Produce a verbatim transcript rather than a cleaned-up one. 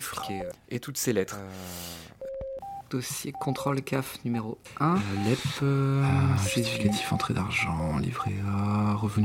et toutes ces lettres. Euh... Dossier contrôle C A F numéro un. Euh, L E P, euh, justificatif entrée d'argent, livret A, revenu